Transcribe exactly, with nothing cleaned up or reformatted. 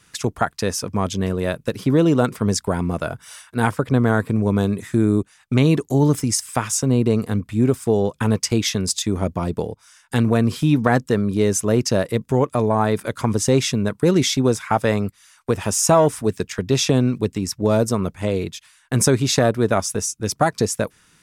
practice of marginalia that he really learnt from his grandmother, an African-American woman who made all of these fascinating and beautiful annotations to her Bible. And when he read them years later, it brought alive a conversation that really she was having with herself, with the tradition, with these words on the page. And so he shared with us this, this practice that